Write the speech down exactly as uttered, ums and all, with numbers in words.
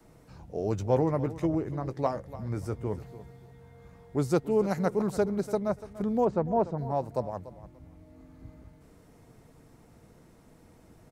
واجبرونا بالقوه ان نطلع من الزيتون. والزيتون احنا كل سنه بنستنى في الموسم، موسم هذا طبعا